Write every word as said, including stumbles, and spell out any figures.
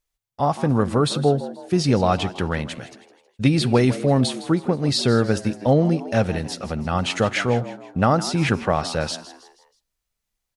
often reversible, physiologic derangement. These waveforms frequently serve as the only evidence of a non-structural, non-seizure process